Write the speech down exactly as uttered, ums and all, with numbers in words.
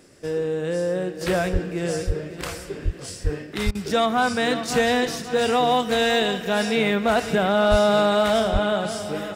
جنگ اینجا همه چشم به راه غنیمت است.